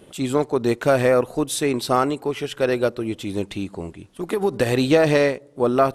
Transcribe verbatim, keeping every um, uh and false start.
चीज़ों को देखा है और ख़ुद से इंसान ही कोशिश करेगा तो ये चीज़ें ठीक होंगी। क्योंकि वो दहरिया है, वो अल्लाह